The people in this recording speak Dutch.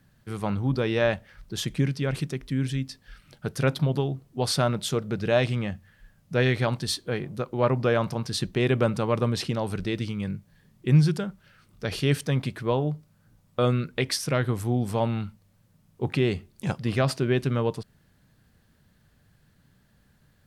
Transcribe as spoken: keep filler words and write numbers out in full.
van hoe dat jij de security-architectuur ziet, het threat model, wat zijn het soort bedreigingen dat je geantici- waarop dat je aan het anticiperen bent en waar dan misschien al verdedigingen in zitten. Dat geeft denk ik wel een extra gevoel van oké, okay, ja. die gasten weten met wat...